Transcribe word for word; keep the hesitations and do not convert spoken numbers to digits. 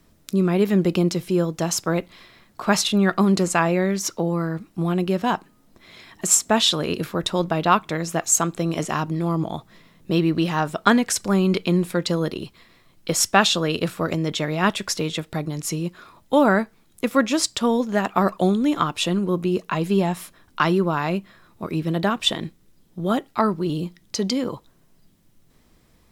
You might even begin to feel desperate, question your own desires, or want to give up, especially if we're told by doctors that something is abnormal. Maybe we have unexplained infertility, especially if we're in the geriatric stage of pregnancy, or if we're just told that our only option will be I V F, I U I, or even adoption. What are we to do?